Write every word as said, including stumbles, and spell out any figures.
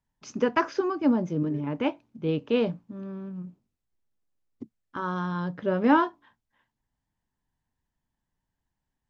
진짜 딱 스무 개만 질문해야 돼? 네 개? 음, 아, 그러면,